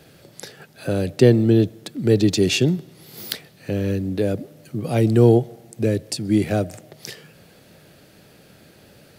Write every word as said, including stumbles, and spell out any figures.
uh, ten minute meditation. And uh, I know that we have